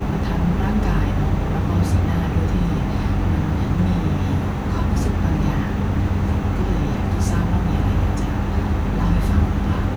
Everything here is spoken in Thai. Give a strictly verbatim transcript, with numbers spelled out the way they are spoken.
ทั้งร่างกายเนาะแล้วก็สีหน้าด้วยที่มันมีความรู้สึกบางอย่างก็เลยอยากจะทราบว่ามีอะไรอยากจะเล่าให้ฟัง